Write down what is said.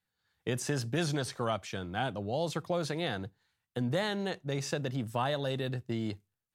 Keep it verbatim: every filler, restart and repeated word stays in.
It's his business corruption. That the walls are closing in. And then they said that he violated the